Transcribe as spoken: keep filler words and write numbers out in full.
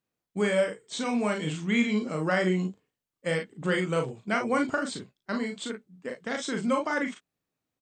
where someone is reading or writing at grade level. Not one person. I mean, so that, that says nobody